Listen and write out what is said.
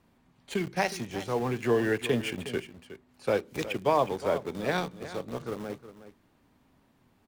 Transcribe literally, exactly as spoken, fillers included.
two passages I want to draw your attention to. So get your Bibles open now, because I'm not going to make